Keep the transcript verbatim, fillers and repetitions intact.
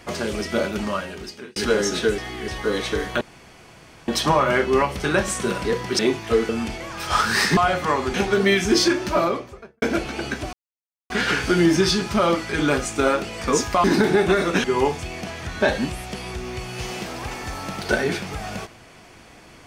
I'll tell you it was better than mine. It was, it was very true. It's very true. And tomorrow we're off to Leicester. Yep. Um, either on the, the musician pub. The musician pub in Leicester. Cool. It's fun. Ben. Dave.